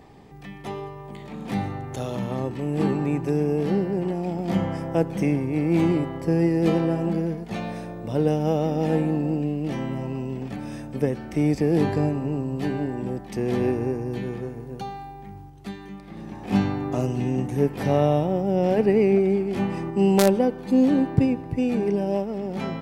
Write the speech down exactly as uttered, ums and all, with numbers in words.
තාම නිදනා අතීතය ළඟ බලා ඉන්නම් වැතිර ගන්නට අන්ධකාරේ මලක් පිපිලා